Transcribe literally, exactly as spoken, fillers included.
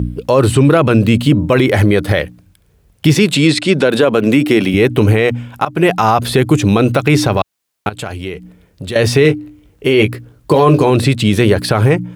और जुमराबंदी की बड़ी अहमियत है। किसी चीज़ की दर्जाबंदी के लिए तुम्हें अपने आप से कुछ मंतकी सवाल करना चाहिए, जैसे एक, कौन कौन सी चीज़ें यकसा हैं,